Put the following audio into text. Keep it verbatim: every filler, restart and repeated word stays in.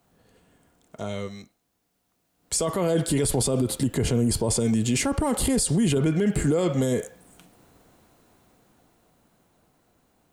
Euh, Pis c'est encore elle qui est responsable de toutes les cochonneries qui se passent à N D G. Je suis un peu en crise, oui, j'habite même plus là, mais...